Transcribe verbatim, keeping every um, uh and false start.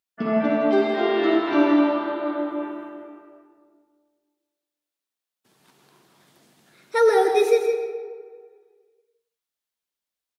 Hello, this is...